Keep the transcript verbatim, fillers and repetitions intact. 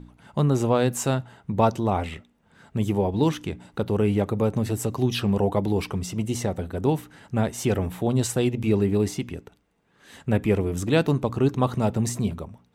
Он называется «Батлаж». На его обложке, которая якобы относится к лучшим рок-обложкам семидесятых годов, на сером фоне стоит белый велосипед. На первый взгляд он покрыт мохнатым снегом.